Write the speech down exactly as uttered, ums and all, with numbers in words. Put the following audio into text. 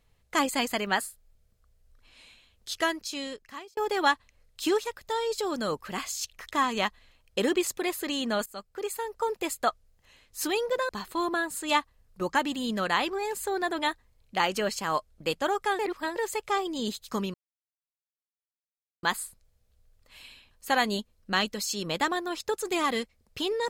開催されます。期間中、会場ではきゅうひゃくたい以上のクラシックカーやエルビス・プレスリーのそっくりさんコンテスト、スイングダウンパフォーマンスやロカビリーのライブ演奏などが来場者をレトロ感あるファンの世界に引き込みます。さらに毎年目玉の一つであるピンナッ